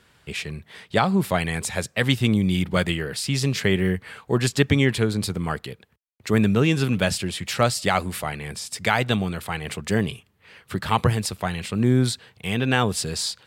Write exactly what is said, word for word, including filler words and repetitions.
Yahoo Finance has everything you need, whether you're a seasoned trader or just dipping your toes into the market. Join the millions of investors who trust Yahoo Finance to guide them on their financial journey. For comprehensive financial news and analysis,